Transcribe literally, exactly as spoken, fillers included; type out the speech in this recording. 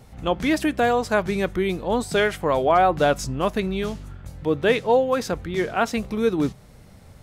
Now P S three titles have been appearing on search for a while, that's nothing new, but they always appear as included with